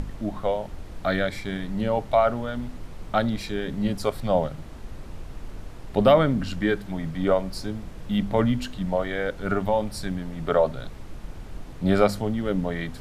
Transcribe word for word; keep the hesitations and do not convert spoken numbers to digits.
ucho, a ja się nie oparłem, ani się nie cofnąłem. Podałem grzbiet mój bijącym i policzki moje rwącym mi brodę. Nie zasłoniłem mojej